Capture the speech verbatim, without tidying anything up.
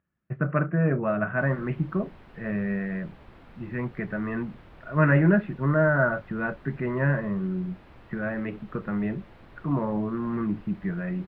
Esta parte de Guadalajara en México, eh, dicen que también, bueno, hay una, ci- una ciudad pequeña en Ciudad de México también, es como un municipio de ahí,